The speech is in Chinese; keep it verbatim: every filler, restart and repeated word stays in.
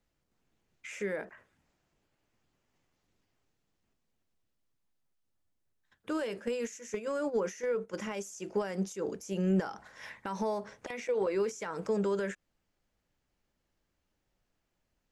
是。对，可以试试，因为我是不太习惯酒精的，然后但是我又想更多的是